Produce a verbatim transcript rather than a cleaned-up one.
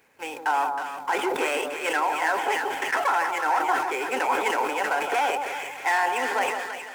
Me, um, are you gay? You know, and I was like, come on, you know, I'm not gay. You know, you know me, I'm not gay. And he was like,